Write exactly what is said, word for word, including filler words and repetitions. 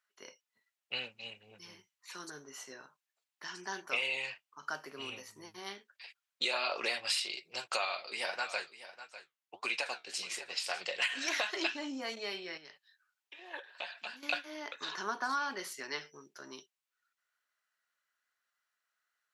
て、うんうんうんうんね、そうなんですよ。だんだんとえ分かっていくー、もんですうんうん。ね。いや、羨ましい。なんか、いや、なんか、いや、なんか、送りたかった人生でしたみたいな。いやいやいやいやいやいや。ねえ、もうたまたまですよね、ほんとに。